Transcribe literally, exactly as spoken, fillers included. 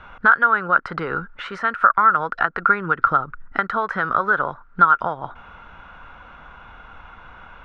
Not knowing what to do, she sent for Arnold at the Greenwood Club and told him a little, not all.